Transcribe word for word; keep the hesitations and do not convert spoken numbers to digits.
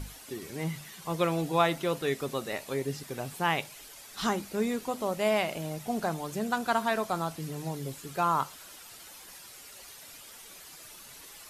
っていうね、まあ、これもご愛嬌ということでお許しください。はい、ということで、えー、今回も前段から入ろうかなというふうに思うんですが、